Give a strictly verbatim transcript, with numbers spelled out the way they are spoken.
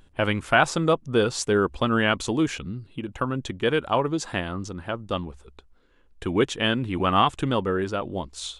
Having fastened up this their plenary absolution, he determined to get it out of his hands and have done with it, to which end he went off to Melbury's at once.